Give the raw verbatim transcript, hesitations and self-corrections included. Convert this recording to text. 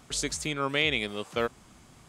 sixteen remaining in the third.